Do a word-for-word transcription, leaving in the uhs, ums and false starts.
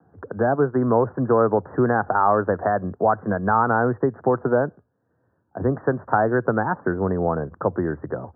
that was the most enjoyable two and a half hours I've had in watching a non-Iowa State sports event, I think, since Tiger at the Masters when he won it a couple years ago.